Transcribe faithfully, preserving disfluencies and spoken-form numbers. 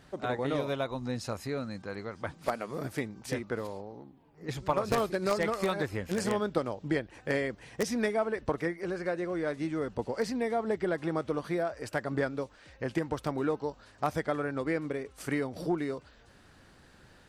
pero aquello bueno, de la condensación y tal y cual. Bueno, bueno en fin, sí, pero... Eso para no, la sec- no, no, sección no, de ciencia. En ese bien. momento no. Bien, eh, es innegable, porque él es gallego y allí llueve poco, es innegable que la climatología está cambiando, el tiempo está muy loco, hace calor en noviembre, frío en julio,